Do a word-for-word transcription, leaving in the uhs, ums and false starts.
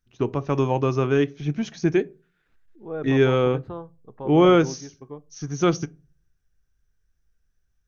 tu dois pas faire d'overdose avec. Je sais plus ce que c'était. Ouais, par Et rapport à ton euh, médecin, par rapport à la ouais, drogue, je c- sais pas quoi. c'était ça. C'était